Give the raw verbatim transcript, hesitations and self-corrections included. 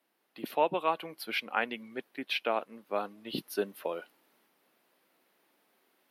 Die Vorberatung zwischen einigen Mitgliedstaaten war nicht sinnvoll.